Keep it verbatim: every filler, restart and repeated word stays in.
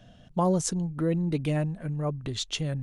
Mollison grinned again and rubbed his chin.